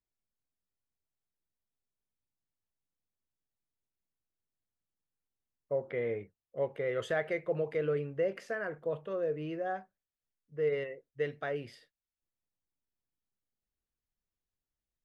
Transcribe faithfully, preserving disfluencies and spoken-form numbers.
Ok, ok. O sea que como que lo indexan al costo de vida de, del país.